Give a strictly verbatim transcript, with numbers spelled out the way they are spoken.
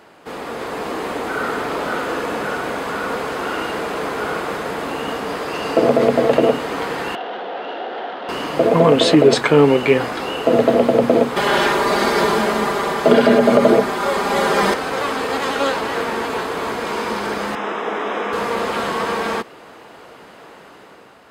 I want to see this comb again.